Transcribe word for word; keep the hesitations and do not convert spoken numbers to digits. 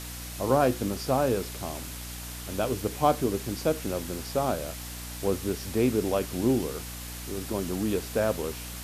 all right, the Messiah has come. And that was the popular conception of the Messiah, was this David-like ruler who was going to reestablish